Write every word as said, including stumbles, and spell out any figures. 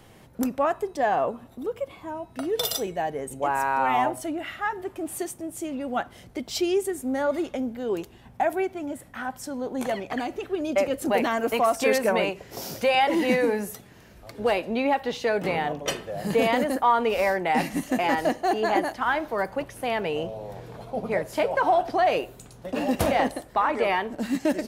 We bought the dough. Look at how beautifully that is. Wow. It's brown, so you have the consistency you want. The cheese is melty and gooey. Everything is absolutely yummy. And I think we need to get some Wait, banana Fosters going. Excuse me, Dan Hughes. Wait, you have to show Dan. Dan is on the air next, and he has time for a quick Sammy. Oh, Here, take so the whole plate. Yes, bye, Dan.